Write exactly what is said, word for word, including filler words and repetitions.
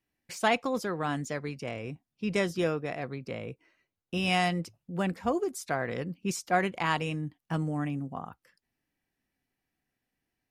cycles or runs every day. He does yoga every day. And when COVID started, he started adding a morning walk.